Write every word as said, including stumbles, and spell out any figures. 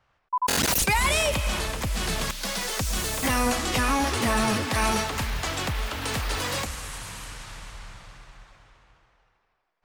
Ready? No, no, no, no.